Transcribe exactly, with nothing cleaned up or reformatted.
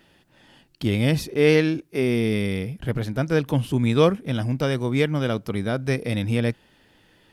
quien es el eh, representante del consumidor en la Junta de Gobierno de la Autoridad de Energía Eléctrica.